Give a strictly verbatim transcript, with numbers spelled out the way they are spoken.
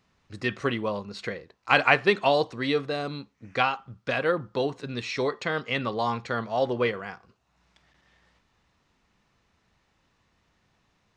did pretty well in this trade. I, I think all three of them got better, both in the short term and the long term, all the way around.